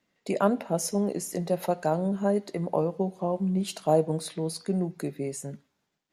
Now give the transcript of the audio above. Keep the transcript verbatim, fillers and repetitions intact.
Die Anpassung ist in der Vergangenheit im Euroraum nicht reibungslos genug gewesen.